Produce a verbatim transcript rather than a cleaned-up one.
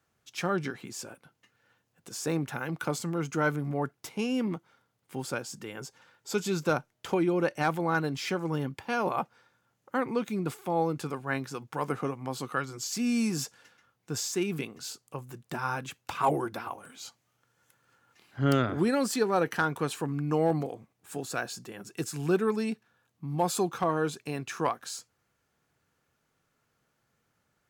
Charger, he said. At the same time, customers driving more tame full-size sedans, such as the Toyota Avalon and Chevrolet Impala, aren't looking to fall into the ranks of Brotherhood of Muscle Cars and seize the savings of the Dodge power dollars. Huh. We don't see a lot of conquest from normal full-size sedans. It's literally muscle cars and trucks.